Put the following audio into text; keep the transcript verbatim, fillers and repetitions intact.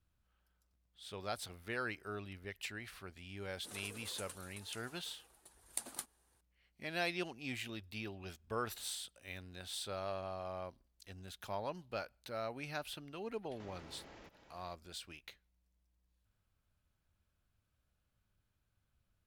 So that's a very early victory for the U S Navy submarine service. And I don't usually deal with births in this uh, in this column, but uh, we have some notable ones uh, this week.